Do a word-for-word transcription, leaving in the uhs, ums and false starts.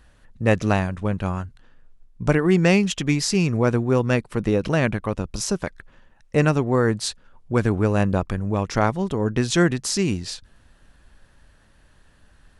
Ned Land went on. "But it remains to be seen whether we'll make for the Atlantic or the Pacific. In other words, whether we'll end up in well-traveled or deserted seas."